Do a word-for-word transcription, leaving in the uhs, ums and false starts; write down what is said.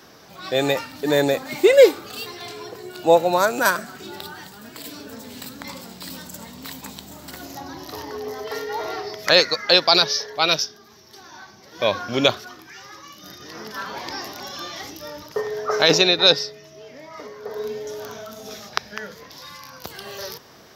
Nenek, nenek, sini. Mau kemana? Ayo, ayo panas, panas. Oh, Bunda. Ayo sini terus.